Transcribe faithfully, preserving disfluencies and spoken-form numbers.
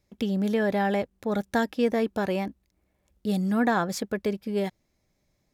ടീമിലെ ഒരാളെ പുറത്താക്കിയതായി പറയാൻ എന്നോട് ആവശ്യപ്പെട്ടിരിക്കുകയാ.